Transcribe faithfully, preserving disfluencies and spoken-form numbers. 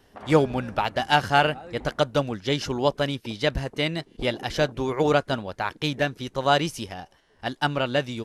يوم بعد آخر يتقدم الجيش الوطني في جبهة هي الأشد وعورة وتعقيدا في تضاريسها، الأمر الذي